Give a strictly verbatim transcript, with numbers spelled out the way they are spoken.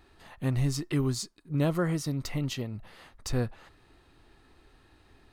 And his it was never his intention to